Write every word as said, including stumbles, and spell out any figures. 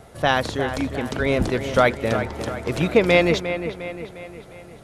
faster if you can preemptive strike them. If you can manage